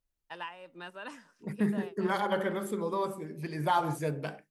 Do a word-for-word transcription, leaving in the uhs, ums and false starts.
العاب مثلا كده لا يعني. انا كان نفس الموضوع بس في الاذاعه بالذات بقى.